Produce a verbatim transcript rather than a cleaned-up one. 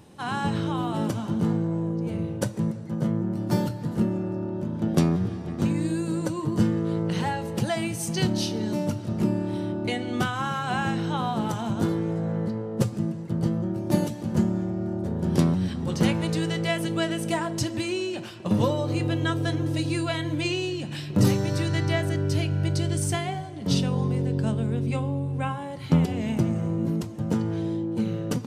Nothing for you and me. Take me to the desert, take me to the sand, and show me the color of your